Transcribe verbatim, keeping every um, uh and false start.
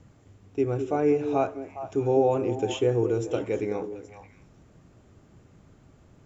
they might find it hard to hold on if the shareholders start getting out